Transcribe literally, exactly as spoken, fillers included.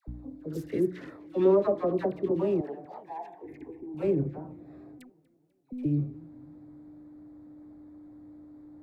pra vocês. O meu ossatório tá aqui no banheiro. É fantástico, ele fica aqui no banheiro, tá? E